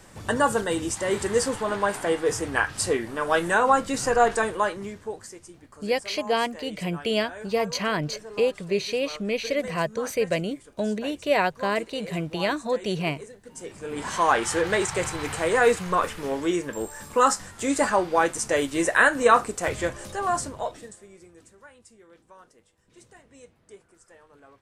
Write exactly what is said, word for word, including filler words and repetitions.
Another Melee stage, and this was one of my favourites in that too. Now I know I just said I don't like Newport City because Yakshagana की घंटियाँ या झांझ एक विशेष मिश्र धातु से बनी उंगली के आकार की घंटियाँ होती हैं. Particularly high, so it makes getting the K Os much more reasonable. Plus, due to how wide the stage is and the architecture, there are some options for using the terrain to your advantage. Just don't be a dick and stay on the lower